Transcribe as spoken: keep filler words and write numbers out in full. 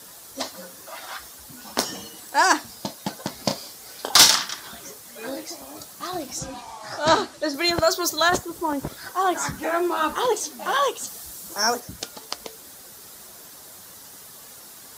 Ah! Alex, Alex. Oh, this video's not supposed to last this long. Alex, get him up. Alex, Alex, Alex.